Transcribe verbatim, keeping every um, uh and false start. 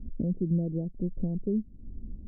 entered Mud Raptor promptly.